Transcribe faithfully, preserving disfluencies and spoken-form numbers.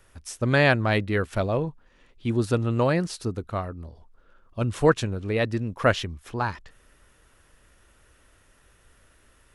"That's the man, my dear fellow. He was an annoyance to the Cardinal. Unfortunately, I didn't crush him flat."